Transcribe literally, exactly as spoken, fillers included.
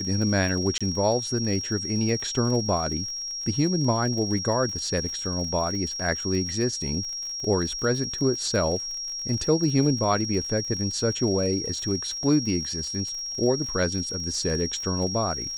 in a manner which involves the nature of any external body, the human mind will regard the said external body as actually existing, or as present to itself, until the human body be affected in such a way as to exclude the existence or the presence of the said external body.